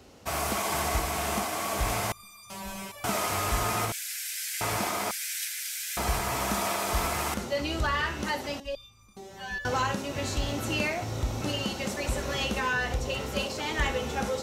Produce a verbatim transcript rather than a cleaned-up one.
The new lab has been getting uh, a lot of new machines here. We just recently got a tape station. I've been troubleshooting